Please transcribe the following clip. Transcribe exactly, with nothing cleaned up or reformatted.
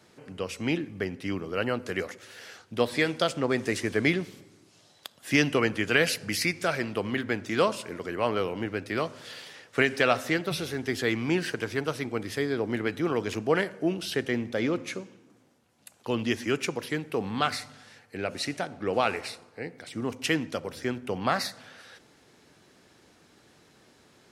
dos mil veintiuno, del año anterior. doscientas noventa y siete mil ciento veintitrés visitas en dos mil veintidós, en lo que llevamos de dos mil veintidós, frente a las ciento sesenta y seis mil setecientos cincuenta y seis de dos mil veintiuno, lo que supone un setenta y ocho coma dieciocho por ciento más en las visitas globales, ¿eh? Casi un ochenta por ciento más